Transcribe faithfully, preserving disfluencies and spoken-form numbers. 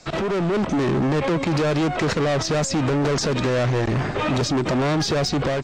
पूरे मुल्क में नोटों की जारियत के खिलाफ सियासी दंगल सज गया है, जिसमें तमाम सियासी पार्टी